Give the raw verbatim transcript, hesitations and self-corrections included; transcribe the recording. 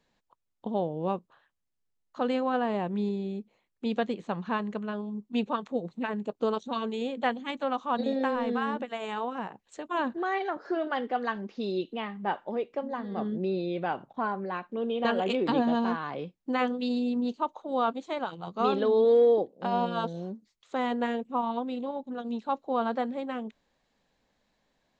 โอ้โหแบบเขาเรียกว่าอะไรอ่ะมีมีปฏิสัมพันธ์กำลังมีความผูกพันกับตัวละครนี้ดันให้ตัวละครอืนี้ตายบ้าไปแล้ม วอ่ะใช่ป่ะไม่หรอกคือมันกำลังพีคไงแบบโอ้ยอืกำลังแบบมีมแบบความรักนู่นนี่นั่นแล้วนางเอเอออยู่ดีก็ตายนางมีมีครอบครัวไม่ใช่เหรอแล้วก็มีลูกเอออืมแฟนนางท้องมีลูกกำลังมีครอบครัวแล้วดันให้นาง